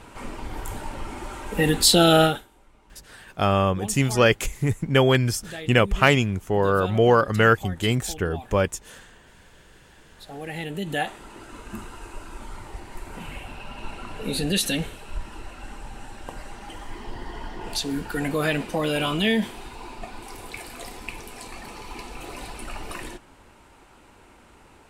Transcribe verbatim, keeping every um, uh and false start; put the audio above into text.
And it's uh. Um, it seems like no one's, you know, pining for more American Gangster, but... So I went ahead and did that. Using this thing. So we're going to go ahead and pour that on there.